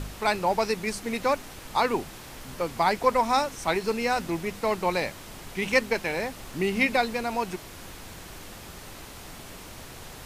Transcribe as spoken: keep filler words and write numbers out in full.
প্ৰায় ন বাজি বিছ মিনিটত আৰু বাইকত অহা চাৰিজনীয়া দুৰ্বৃত্তৰ দলে ক্ৰিকেট বেটেৰে মিহিৰ ডালমিয়া নামৰ